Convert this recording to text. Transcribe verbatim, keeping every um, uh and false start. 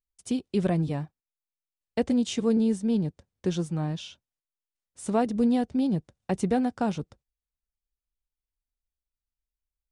и вранья. Это ничего не изменит, ты же знаешь. Свадьбу не отменят, а тебя накажут.